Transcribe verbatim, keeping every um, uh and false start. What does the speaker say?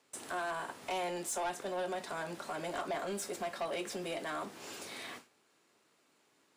Uh, and so I spend a lot of my time climbing up mountains with my colleagues from Vietnam.